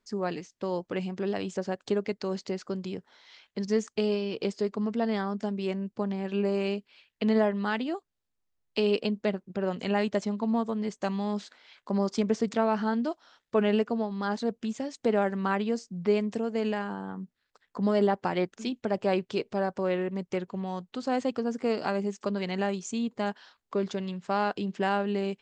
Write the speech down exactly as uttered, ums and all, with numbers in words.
visuales, todo, por ejemplo, la vista, o sea, quiero que todo esté escondido. Entonces, eh, estoy como planeando también ponerle en el armario, eh, en, per- perdón, en la habitación como donde estamos, como siempre estoy trabajando, ponerle como más repisas, pero armarios dentro de la, como de la pared, ¿sí? Para que hay que, para poder meter como, tú sabes, hay cosas que a veces cuando viene la visita, colchón infa- inflable,